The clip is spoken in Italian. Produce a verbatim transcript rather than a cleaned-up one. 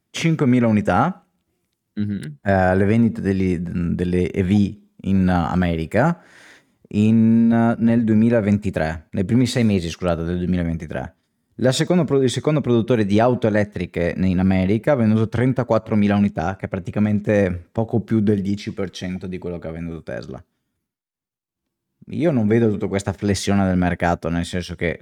cinquemila unità, mm-hmm. eh, le vendite degli, delle E V in America in, nel duemilaventitré, nei primi sei mesi scusate del duemilaventitré. La secondo, il secondo produttore di auto elettriche in America ha venduto trentaquattromila unità, che è praticamente poco più del dieci per cento di quello che ha venduto Tesla. Io non vedo tutta questa flessione del mercato, nel senso che